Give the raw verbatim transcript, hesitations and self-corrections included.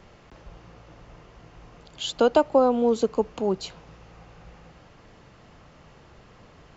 что такое музыка путь